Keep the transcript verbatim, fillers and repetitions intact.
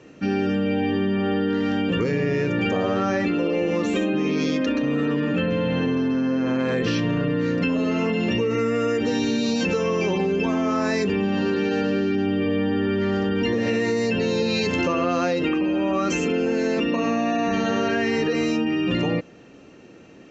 with thy most sweet compassion, unworthy though I be, beneath thy cross abiding.